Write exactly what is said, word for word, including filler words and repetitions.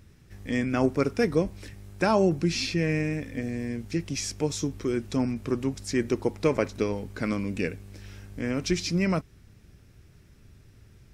Na upartego dałoby się w jakiś sposób tą produkcję dokoptować do kanonu gier. Oczywiście nie ma